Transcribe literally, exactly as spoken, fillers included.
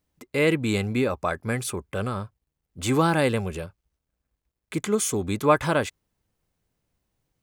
Airbnb. Apartment सोडटना जिवार आयलें म्हज्या. कितलो सोबीत वाठार आशिल्लो.